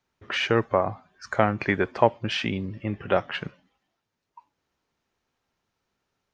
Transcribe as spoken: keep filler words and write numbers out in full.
Sherpa is currently the top machine in production.